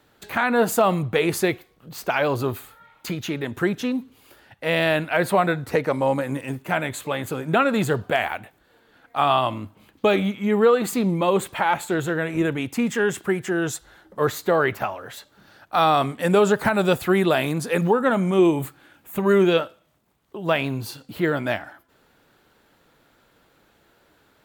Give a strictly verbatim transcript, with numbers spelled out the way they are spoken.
Kind of some basic styles of teaching and preaching. And I just wanted to take a moment and, and kind of explain something. None of these are bad. Um, but you, you really see most pastors are going to either be teachers, preachers, or storytellers. Um, and those are kind of the three lanes. And we're going to move through the lanes here and there.